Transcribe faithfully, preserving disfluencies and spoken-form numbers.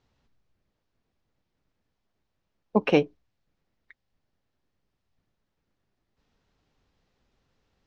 오케이.